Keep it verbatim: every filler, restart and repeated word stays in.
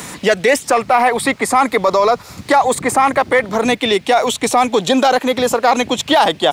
यह देश चलता है उसी किसान के बदौलत। क्या उस किसान का पेट भरने के लिए, क्या उस किसान को जिंदा रखने के लिए सरकार ने कुछ किया है क्या?